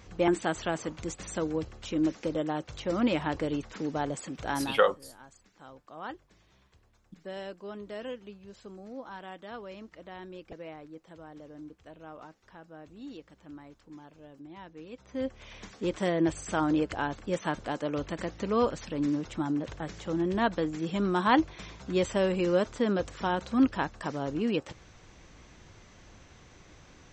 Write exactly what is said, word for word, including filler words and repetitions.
ቢያንስ አስራ ስድስት ሰዎች መገደላቸውን የሀገሪቱ ባለስልጣናት አስታውቀዋል። በጎንደር ልዩ ስሙ አራዳ ወይም ቅዳሜ ገበያ እየተባለ በሚጠራው አካባቢ የከተማይቱ ማረሚያ ቤት የተነሳውን የእሳት ቃጠሎ ተከትሎ እስረኞች ማምለጣቸውንና በዚህም መሀል የሰው ሕይወት መጥፋቱን ከአካባቢው